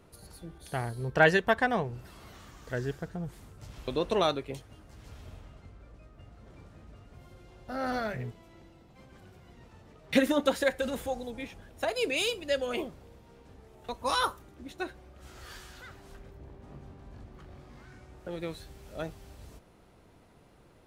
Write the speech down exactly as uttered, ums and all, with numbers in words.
Tá, não traz ele pra cá não. Traz ele pra cá não. Tô do outro lado aqui. Ai. Hum. Ele não tá acertando fogo no bicho. Sai de mim, demônio. Socorro. O bicho tá... Ai, meu Deus. Ai.